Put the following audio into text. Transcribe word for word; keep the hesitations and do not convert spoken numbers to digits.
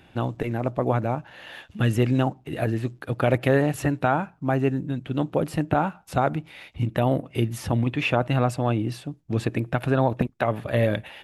não tem nada para guardar, mas ele não, às vezes o, o cara quer sentar, mas ele, tu não pode sentar, sabe? Então, eles são muito chatos em relação a isso. Você tem que estar fazendo, algo- tem que estar